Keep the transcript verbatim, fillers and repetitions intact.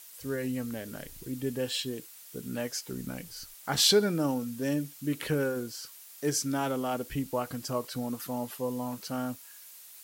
three a.m. that night. We did that shit the next three nights. I should have known then, because it's not a lot of people I can talk to on the phone for a long time.